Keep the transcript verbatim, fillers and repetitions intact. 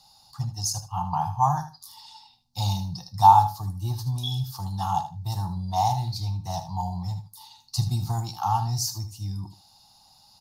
put this upon my heart. And God forgive me for not better managing that moment. To be very honest with you,